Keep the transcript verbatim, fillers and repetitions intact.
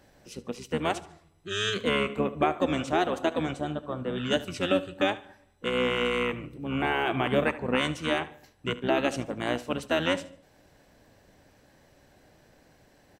els ecosistemes i eh, va començar o està començant con debilitat fisiològica, eh, una major recurrència de plagas y enfermedades forestales.